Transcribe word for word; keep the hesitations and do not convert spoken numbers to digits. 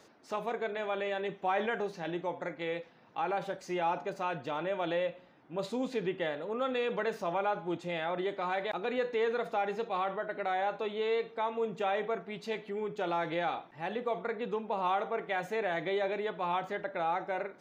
सफ़र करने वाले यानी पायलट उस हेलीकॉप्टर के आला शख्सियात के साथ जाने वाले मसूद सिद्दीकैन, उन्होंने बड़े सवालात पूछे हैं और ये कहा है कि अगर ये तेज़ रफ्तारी से पहाड़ पर टकराया तो ये कम ऊंचाई पर पीछे क्यों चला गया, हेलीकॉप्टर की दुम पहाड़ पर कैसे रह गई अगर ये पहाड़ से टकरा कर